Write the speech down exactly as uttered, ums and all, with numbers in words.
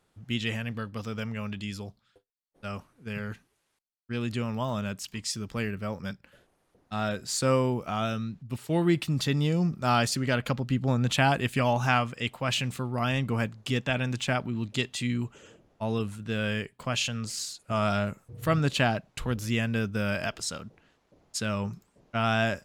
B J Hanningberg, both of them going to Diesel. So they're really doing well, and that speaks to the player development. Uh, so um, before we continue, uh, I see we got a couple people in the chat. If y'all have a question for Ryan, go ahead and get that in the chat. We will get to all of the questions uh, from the chat towards the end of the episode. So uh,